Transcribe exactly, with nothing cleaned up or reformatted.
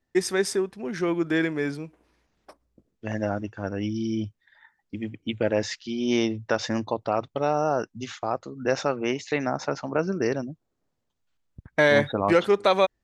esse vai ser o último jogo dele mesmo. Verdade, cara. E, e, e parece que ele está sendo cotado para, de fato, dessa vez treinar a seleção brasileira, né? Com o É, pior que Ancelotti. eu tava.